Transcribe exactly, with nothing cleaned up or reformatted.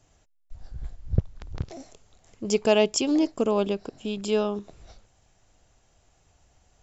декоративный кролик видео